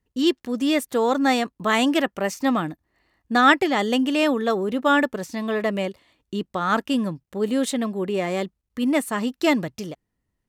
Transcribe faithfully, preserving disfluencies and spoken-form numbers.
ഈ പുതിയ സ്റ്റോർ നയം ഭയങ്കര പ്രശ്നമാണ്. നാട്ടിൽ അല്ലെങ്കിലേ ഉള്ള ഒരുപാട് പ്രശ്നങ്ങളുടെ മേൽ ഈ പാർക്കിങ്ങും പൊല്യൂഷനും കൂടിയായാൽ പിന്നെ സഹിക്കാൻ പറ്റില്ല.